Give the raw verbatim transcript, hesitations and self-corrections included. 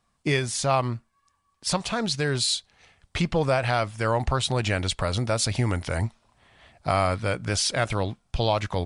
is um, sometimes there's people that have their own personal agendas present. That's a human thing. Uh, the, this anthropological